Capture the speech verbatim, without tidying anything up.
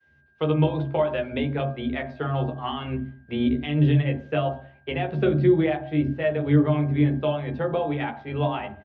for the most part, that make up the externals on the engine itself. In episode two, we actually said that we were going to be installing the turbo. We actually lied.